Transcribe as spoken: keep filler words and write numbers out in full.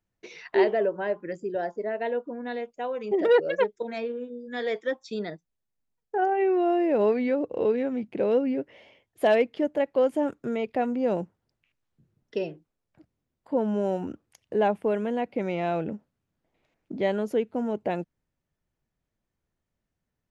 Hágalo, mae, pero si lo va a hacer, hágalo con una letra bonita. Todo se pone ahí unas letras chinas. Ay, mae, obvio, obvio, microbio. ¿Sabe qué otra cosa me cambió? ¿Qué? Como la forma en la que me hablo. Ya no soy como tan